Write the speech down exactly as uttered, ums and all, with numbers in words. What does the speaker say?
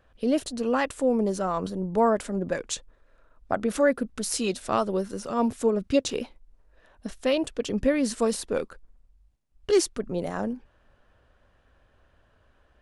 He lifted the light form in his arms and bore it from the boat. But before he could proceed farther with his arm full of beauty, a faint but imperious voice spoke. "Please put me down."